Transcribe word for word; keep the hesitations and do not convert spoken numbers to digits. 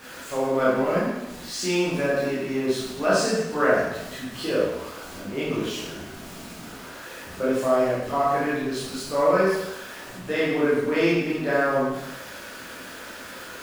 Followed by Brian. Seeing that it is blessed bread to kill, an English term. But if I had pocketed his pistoles, they would have weighed me down